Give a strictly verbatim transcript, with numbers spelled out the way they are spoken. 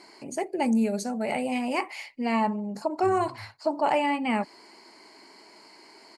Rất là nhiều so với A I á, là không có Ừm. không có A I nào